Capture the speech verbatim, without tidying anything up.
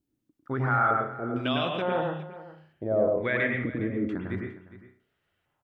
We have another, you know, very important condition.